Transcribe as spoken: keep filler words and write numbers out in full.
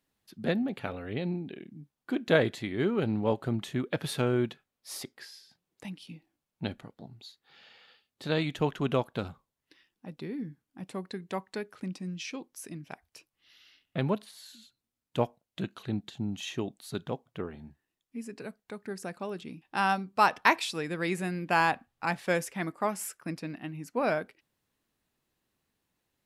It's Ben McAlary, and good day to you, and welcome to episode six. Thank you. No problems. Today you talk to a doctor. I do. I talk to Doctor Clinton Schultz, in fact. And what's Doctor Clinton Schultz a doctor in? He's a doc- doctor of psychology. Um, but actually, the reason that I first came across Clinton and his work